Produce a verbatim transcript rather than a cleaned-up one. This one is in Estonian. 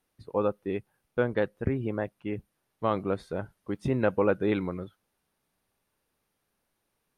oodati Pöngät Riihimäki vanglasse, kuid sinna pole ta ilmunud.